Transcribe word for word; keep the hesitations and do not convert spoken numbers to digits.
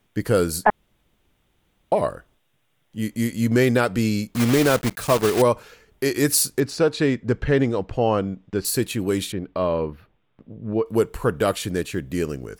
because you are you, you you may not be you may not be covered. Well, it, it's it's such a depending upon the situation of what what production that you're dealing with.